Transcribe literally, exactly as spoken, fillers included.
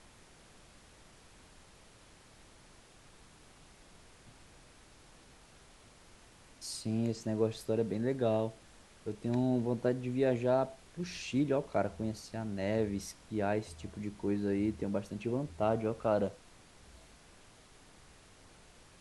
Sim, esse negócio de história é bem legal. Eu tenho vontade de viajar pro Chile, ó, cara, conhecer a neve, esquiar, esse tipo de coisa aí. Tenho bastante vontade, ó, cara.